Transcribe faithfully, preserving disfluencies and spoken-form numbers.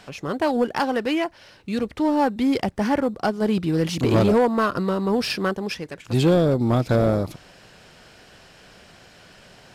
معناتها والاغلبيه يربطوها بالتهرب الضريبي ولا الجبائي اللي هو ما ماهوش معناتها مش هيك ديجا معناتها